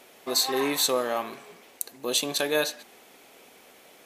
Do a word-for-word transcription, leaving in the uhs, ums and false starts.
The sleeves or um, the bushings, I guess.